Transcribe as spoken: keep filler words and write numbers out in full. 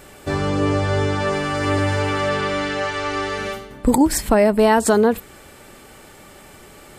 Berufsfeuerwehr, sondern